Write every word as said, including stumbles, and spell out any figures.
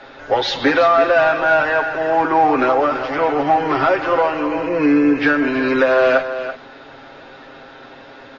واصبر على ما يقولون واهجرهم هجرا جميلا.